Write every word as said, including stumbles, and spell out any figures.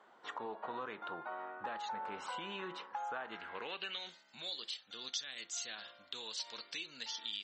колориту. Дачники сіють, садять городину. Молодь долучається до спортивних і